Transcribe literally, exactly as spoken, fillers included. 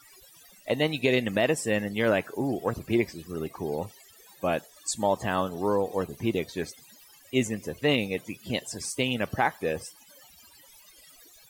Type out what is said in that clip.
And then you get into medicine, and you're like, ooh, orthopedics is really cool. But small town, rural orthopedics just isn't a thing. It, you can't sustain a practice.